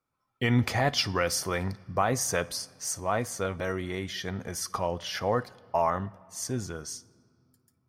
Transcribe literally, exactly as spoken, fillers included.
In catch wrestling, biceps slicer variation is called short arm scissors.